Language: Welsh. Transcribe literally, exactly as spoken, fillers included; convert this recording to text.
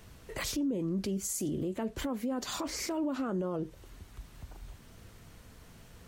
gallu mynd dydd Sul i gael profiad hollol wahanol.